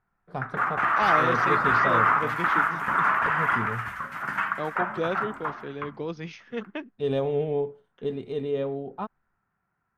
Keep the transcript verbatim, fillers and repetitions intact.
Carta pra... Ah, é, é, sei, sei, é um completo, ele é igualzinho. Ele é um... Ele, ele é o... Ah,